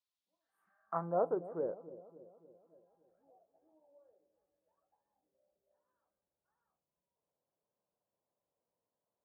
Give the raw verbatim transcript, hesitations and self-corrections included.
Another trip.